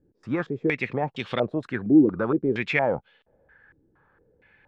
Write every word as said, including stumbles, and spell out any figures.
Съешь еще этих мягких французских булок, да выпей же чаю.